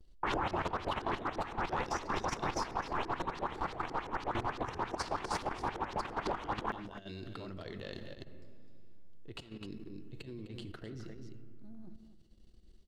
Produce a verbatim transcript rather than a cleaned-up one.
and then going about your day. It can it can make you crazy.